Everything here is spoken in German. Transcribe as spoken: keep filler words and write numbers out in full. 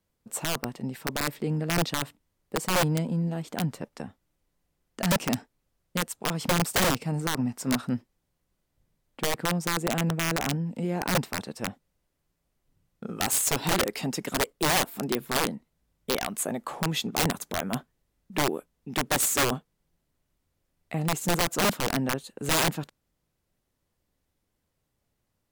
verzaubert in die vorbeifliegende Landschaft, bis Hermine ihn leicht antippte. »Danke. Jetzt brauche ich Mom Stanley keine Sorgen mehr zu machen.« Draco sah sie eine Weile an, ehe er antwortete. »Was zur Hölle könnte gerade er von dir wollen? Er und seine komischen Weihnachtsbäume. Du, du bist so...« Er ließ den Satz unvollendet, sah einfach